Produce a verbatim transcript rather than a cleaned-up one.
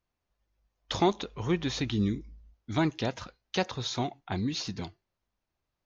trente rue de Séguinou, vingt-quatre, quatre cents à Mussidan